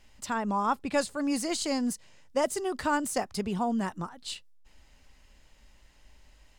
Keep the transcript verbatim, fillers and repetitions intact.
time off, because for musicians, that's a new concept to be home that much.